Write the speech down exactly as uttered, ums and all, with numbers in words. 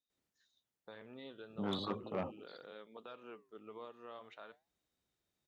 فاهمني؟ لأن هو بالضبط آه. المدرب اللي برّه مش عارف